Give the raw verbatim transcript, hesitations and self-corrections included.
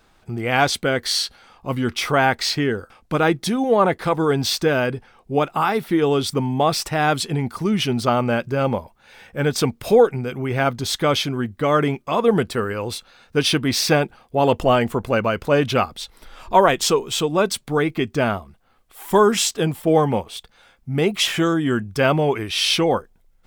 and the aspects of your tracks here. But I do want to cover instead what I feel is the must-haves and inclusions on that demo. And it's important that we have discussion regarding other materials that should be sent while applying for play-by-play jobs. All right, so, so let's break it down. First and foremost, make sure your demo is short.